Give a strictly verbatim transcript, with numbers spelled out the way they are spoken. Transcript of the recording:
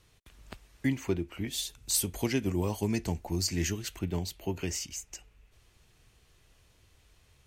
Une fois de plus, ce projet de loi remet en cause les jurisprudences progressistes.